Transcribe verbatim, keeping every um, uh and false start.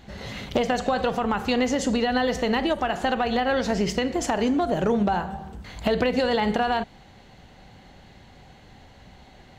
Estas cuatro formaciones se subirán al escenario para hacer bailar a los asistentes a ritmo de rumba. El precio de la entrada